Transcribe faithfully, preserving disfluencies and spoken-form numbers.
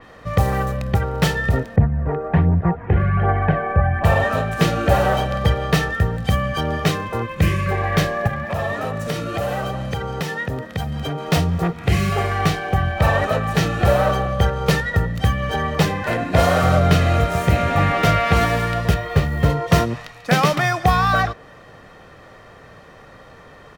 Tell me why.